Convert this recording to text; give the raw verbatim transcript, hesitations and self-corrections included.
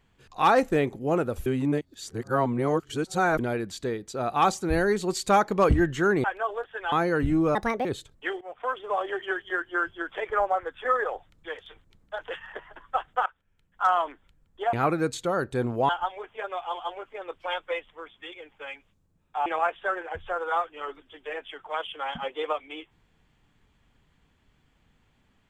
I think one of the uniquest from New York is the United States. Uh, Austin Aries, let's talk about your journey. Uh, no, listen. Why are you uh, plant-based? You, well, first of all, you're you're you're you're you're taking all my material, Jason. um, yeah. How did it start, and why? I'm with you on the I'm, I'm with you on the plant-based versus vegan thing. Uh, you know, I started I started out. You know, to answer your question, I, I gave up meat.